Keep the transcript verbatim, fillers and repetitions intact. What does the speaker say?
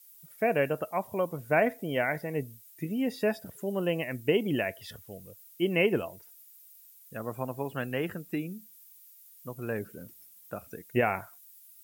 verder dat de afgelopen vijftien jaar zijn er drieënzestig vondelingen en babylijkjes gevonden. In Nederland. Ja, waarvan er volgens mij negentien nog leefden, dacht ik. Ja,